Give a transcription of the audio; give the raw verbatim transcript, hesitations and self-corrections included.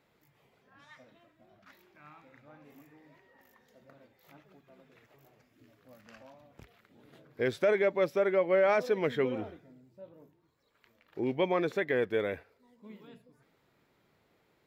سترګه په سترګه غوی آسه مشهور اوبه باندې څه کوي تیری